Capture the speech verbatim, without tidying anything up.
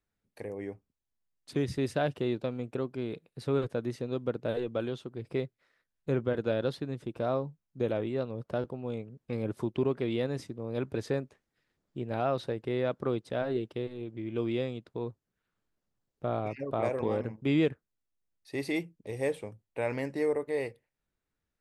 creo yo. Sí, sí, sabes que yo también creo que eso que estás diciendo es verdad y es valioso, que es que el verdadero significado de la vida no está como en, en el futuro que viene, sino en el presente. Y nada, o sea, hay que aprovechar y hay que vivirlo bien y todo Claro, para claro, poder hermano. vivir. Sí, sí, es eso. Realmente yo creo que